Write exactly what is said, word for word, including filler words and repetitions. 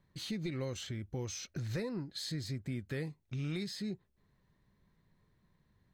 έχει δηλώσει πως δεν συζητείται λύση